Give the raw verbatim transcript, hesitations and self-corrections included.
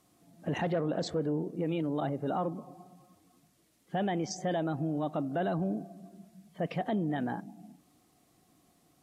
الحجر الأسود يمين الله في الأرض، فمن استلمه وقبله فكأنما